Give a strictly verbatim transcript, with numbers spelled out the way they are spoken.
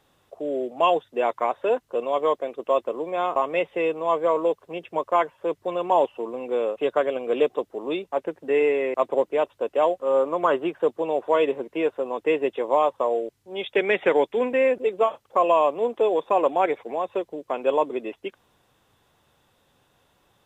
cu mouse de acasă, că nu aveau pentru toată lumea. La mese nu aveau loc nici măcar să pună mouse-ul lângă, fiecare lângă laptopul lui, atât de apropiat stăteau. Nu mai zic să pună o foaie de hârtie să noteze ceva sau niște mese rotunde, exact ca la nuntă, o sală mare frumoasă cu candelabre de sticlă.